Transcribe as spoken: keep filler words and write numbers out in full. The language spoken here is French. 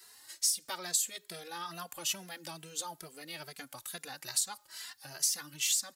Si par la suite, l'an prochain ou même dans deux ans, on peut revenir avec un portrait de la, de la sorte, euh, c'est enrichissant